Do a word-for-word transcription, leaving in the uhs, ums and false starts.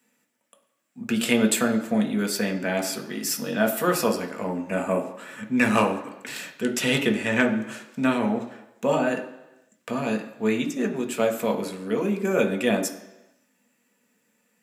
became a Turning Point U S A ambassador recently. And at first I was like, oh no, no, they're taking him, no. But, but what he did, which I thought was really good, and again, it's